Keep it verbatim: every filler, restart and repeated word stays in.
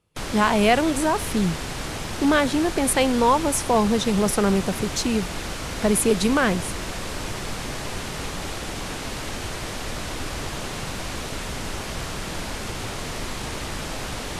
Já era um desafio. Imagina pensar em novas formas de relacionamento afetivo. Parecia demais.